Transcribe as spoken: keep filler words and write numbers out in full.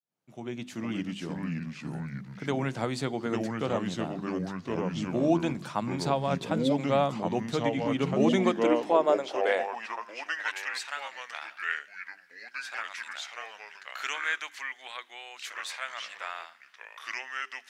고백이 주를 이루죠. 근데 오늘 다윗의 고백은 특별합니다. 이 모든 감사와 찬송과 뭐 높여드리고 이런 모든 것들을 포함하는 고백. 내가 주를 사랑합니다. 사랑합니다. 그럼에도 불구하고 주를 사랑합니다. 그럼에도